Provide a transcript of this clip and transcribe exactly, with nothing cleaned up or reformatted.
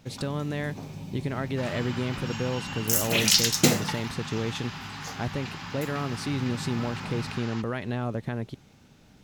are still in there. You can argue that every game for the Bills because they're always basically in the same situation. I think later on in the season you'll see more Case Keenum, but right now they're kind of